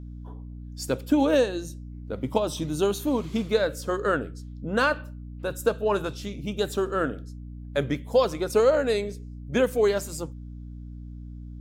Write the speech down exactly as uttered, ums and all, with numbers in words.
Step two is that because she deserves food, he gets her earnings. Not that step one is that she he gets her earnings. And because he gets her earnings, therefore he has to support